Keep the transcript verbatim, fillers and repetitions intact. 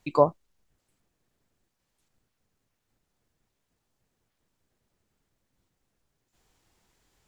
Rico.